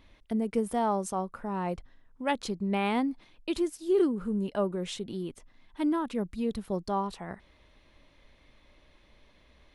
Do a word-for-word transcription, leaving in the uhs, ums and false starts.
And the gazelles all cried, "Wretched man, it is you whom the ogre should eat, and not your beautiful daughter."